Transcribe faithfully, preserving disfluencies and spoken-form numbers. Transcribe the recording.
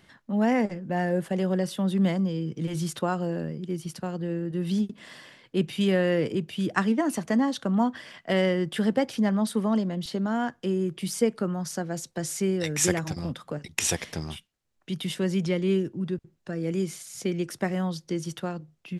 Ouais, bah, euh, enfin, les relations humaines et, et les histoires, euh, et les histoires de, de vie. Et puis, euh, et puis, arrivé à un certain âge, comme moi, euh, tu répètes finalement souvent les mêmes schémas et tu sais comment ça va se passer euh, dès la Exactement, rencontre, quoi. exactement. Tu- Puis tu choisis d'y aller ou de pas y aller. C'est l'expérience des histoires du